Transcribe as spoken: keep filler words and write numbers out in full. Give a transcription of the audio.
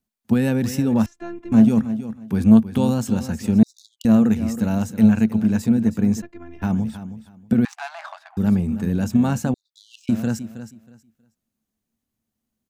puede haber sido bastante mayor, pues no todas las acciones han quedado registradas en las recopilaciones de prensa que manejamos, pero está lejos seguramente de las más abundantes cifras